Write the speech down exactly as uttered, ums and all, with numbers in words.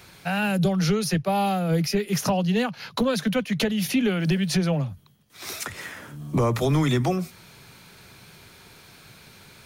ah, dans le jeu, c'est pas ex- extraordinaire. Comment est-ce que toi tu qualifies le, le début de saison là ? Bah pour nous, il est bon.